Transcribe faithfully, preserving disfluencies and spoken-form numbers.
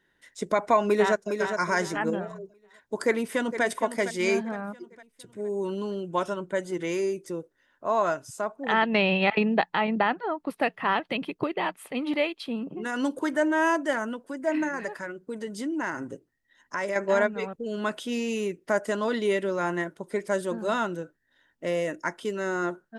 Tipo, a palmilha já tá Ah, não. rasgando, porque ele enfia no pé de qualquer jeito, Aham. tipo, não bota no pé direito. Ó, só por. Ah, nem. Ainda, ainda não. Custa caro, tem que cuidar sem direitinho. Não, não cuida nada, não cuida nada, cara, não cuida de nada. Aí Ah, agora veio não. com uma que tá tendo olheiro lá, né? Porque ele tá Ah, jogando é, aqui na,